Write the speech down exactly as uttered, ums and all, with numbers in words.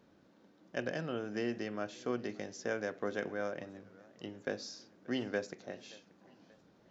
At the end of the day, they must show they can sell their project well and invest reinvest the cash.